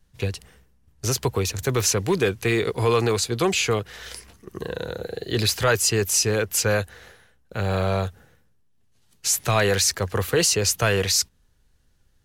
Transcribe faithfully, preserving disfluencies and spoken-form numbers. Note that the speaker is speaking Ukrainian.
п'ять. Заспокойся, в тебе все буде. Ти, головне, усвідом, що е, ілюстрація – це, це е, стаєрська професія, стаєрська